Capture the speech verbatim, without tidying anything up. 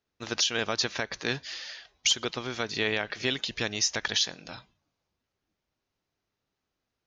wytrzymywać efekty, przygotowywać je jak wielki pianista crescenda.